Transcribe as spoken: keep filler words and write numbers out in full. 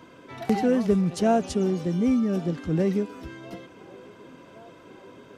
Desde muchachos, desde niños, del colegio,